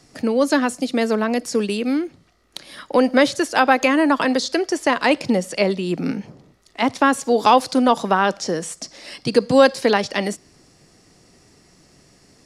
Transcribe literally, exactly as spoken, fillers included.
Gnose, hast nicht mehr so lange zu leben und möchtest aber gerne noch ein bestimmtes Ereignis erleben. Etwas, worauf du noch wartest. Die Geburt vielleicht eines